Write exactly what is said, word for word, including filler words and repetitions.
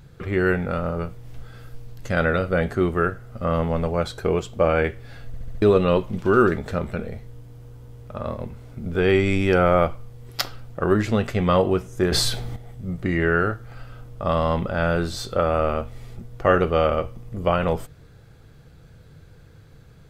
Here in uh, Canada, Vancouver, um, on the west coast, by Seal and Oak Brewing Company. Um, they uh, originally came out with this beer um, as uh, part of a vinyl